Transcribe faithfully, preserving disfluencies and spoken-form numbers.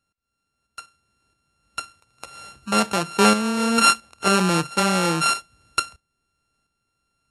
Butterflies on my face.